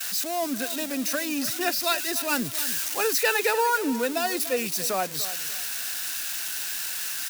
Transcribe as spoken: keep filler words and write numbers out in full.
Swarms that live in trees just like this one. What is going to go on when those bees decide to...